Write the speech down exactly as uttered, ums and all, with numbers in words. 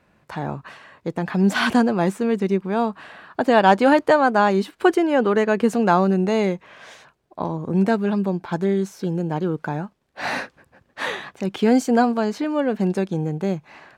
같아요. 일단 감사하다는 말씀을 드리고요. 아, 제가 라디오 할 때마다 이 슈퍼주니어 노래가 계속 나오는데 어, 응답을 한번 받을 수 있는 날이 올까요? 제가 기현 씨는 한번 실물을 뵌 적이 있는데